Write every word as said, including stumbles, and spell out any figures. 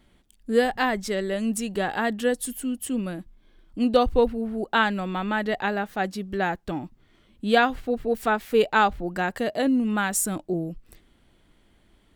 Ɣe adze le ŋdi ga adre tututu me, ŋdɔƒeʋuʋu anɔ mama ɖe alafa dzi blaetɔ̃. Yaƒoƒo fafɛ aƒo gake enu masẽ o.